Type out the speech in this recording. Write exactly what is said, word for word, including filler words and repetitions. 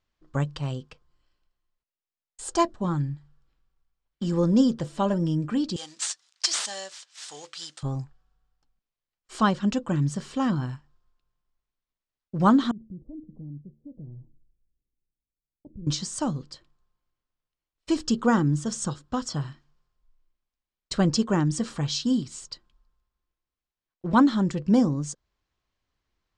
bread cake. Step one. You will need the following ingredients to serve four people. five hundred grams of flour, one hundred twenty grams of sugar, a pinch of salt, fifty grams of soft butter, twenty grams of fresh yeast, one hundred mils